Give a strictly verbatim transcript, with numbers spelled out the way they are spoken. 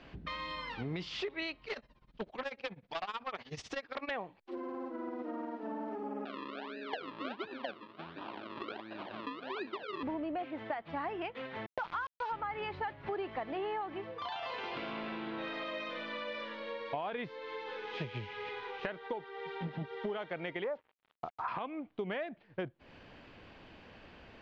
मिश्री के टुकड़े के बराबर हिस्से करने हो। भूमि में हिस्सा चाहिए तो आपको हमारी ये शर्त पूरी करनी ही होगी। और इस शर्त को पूरा करने के लिए हम तुम्हें